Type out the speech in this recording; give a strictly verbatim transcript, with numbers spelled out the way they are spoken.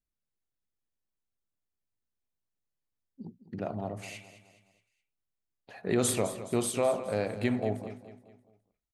لا ما اعرفش. يسرا يسرا، آه، جيم اوفر.